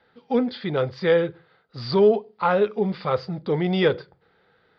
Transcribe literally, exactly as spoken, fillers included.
und finanziell so allumfassend dominiert.